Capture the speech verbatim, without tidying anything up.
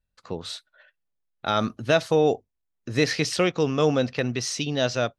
of course. Um, therefore, this historical moment can be seen as a